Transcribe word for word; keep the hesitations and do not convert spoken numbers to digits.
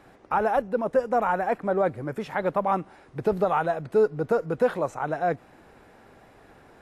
على قد ما تقدر على اكمل وجه. مفيش حاجه طبعا بتفضل على بت... بت... بتخلص على أك...